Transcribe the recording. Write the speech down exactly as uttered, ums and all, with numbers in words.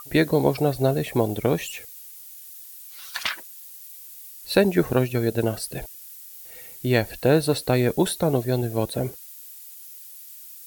W jego można znaleźć mądrość. Sędziów, rozdział jedenasty. Jefte zostaje ustanowiony wodzem.